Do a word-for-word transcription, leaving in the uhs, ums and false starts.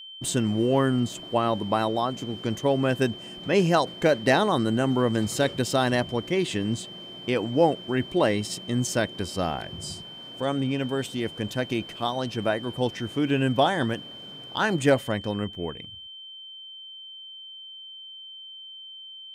Thompson warns while the biological control method may help cut down on the number of insecticide applications, it won't replace insecticides. From the University of Kentucky College of Agriculture, Food and Environment, I'm Jeff Franklin reporting.